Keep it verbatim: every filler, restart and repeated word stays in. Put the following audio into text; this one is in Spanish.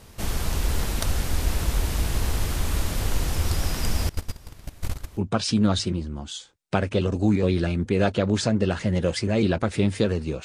Culpar sino a sí mismos, para que el orgullo y la impiedad que abusan de la generosidad y la paciencia de Dios